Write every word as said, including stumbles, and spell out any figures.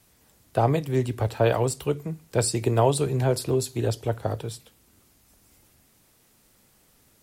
Damit will die Partei ausdrücken, dass sie genauso inhaltslos wie das Plakat ist.